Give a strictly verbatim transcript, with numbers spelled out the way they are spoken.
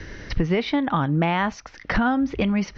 Position on masks comes in response